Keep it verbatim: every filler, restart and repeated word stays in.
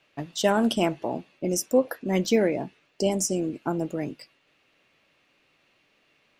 John Campbell in his book Nigeria: Dancing on the Brink.